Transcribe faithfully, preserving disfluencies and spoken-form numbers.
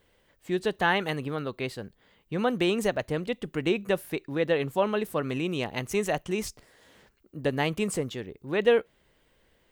Future time and a given location. Human beings have attempted to predict the f- weather informally for millennia and since at least the nineteenth century. Weather